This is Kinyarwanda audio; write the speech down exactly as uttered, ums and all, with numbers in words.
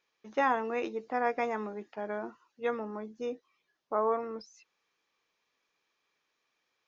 Yajyanywe igitaraganya mu bitaro byo mu mujyi wa Worms.